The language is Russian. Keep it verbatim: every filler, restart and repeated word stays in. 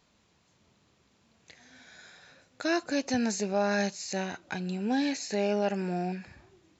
как это называется аниме сейлор мун